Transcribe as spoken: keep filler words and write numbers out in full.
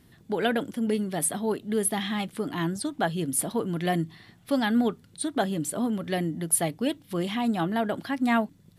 Bộ Lao động Thương binh và Xã hội đưa ra hai phương án rút bảo hiểm xã hội một lần. Phương án một, rút bảo hiểm xã hội một lần được giải quyết với hai nhóm lao động khác nhau.